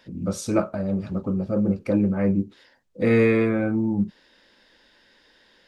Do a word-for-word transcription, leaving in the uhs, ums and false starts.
بس لا يعني احنا كنا فاهم بنتكلم عادي. آم،